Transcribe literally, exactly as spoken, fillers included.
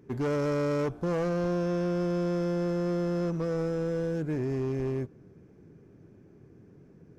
ग प म रे